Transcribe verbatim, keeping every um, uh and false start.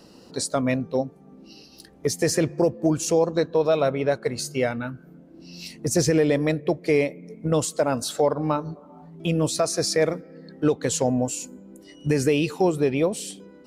Testamento. Este es el propulsor de toda la vida cristiana. Este es el elemento que nos transforma y nos hace ser lo que somos, desde hijos de Dios